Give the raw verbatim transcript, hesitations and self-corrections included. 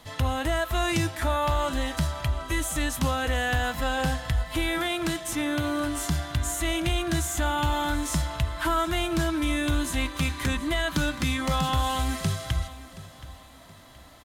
Whatever you call it, this is whatever. Hearing the tunes, singing the songs, humming the music, it could never be wrong.